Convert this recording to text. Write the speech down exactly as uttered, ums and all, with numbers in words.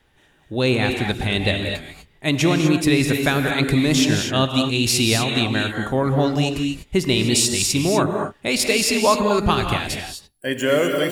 way after the pandemic. And joining me today is the founder and commissioner of the A C L, the American Cornhole League. His name is Stacy Moore. Hey, Stacy, welcome to the podcast. Hey, Joe. Thanks